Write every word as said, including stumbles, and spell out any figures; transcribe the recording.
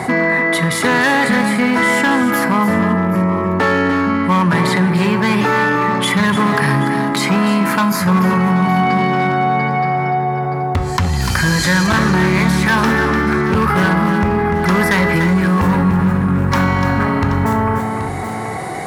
正试着去生存，我满身疲惫，却不敢轻易放松。可这漫漫人生，如何不再平庸？